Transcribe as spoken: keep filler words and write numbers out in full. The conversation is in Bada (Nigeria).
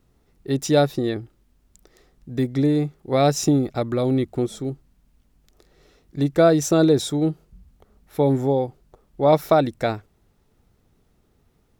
Etiafiem degle waasi ablau ni kunsu lika isan lesu fomvo wa falika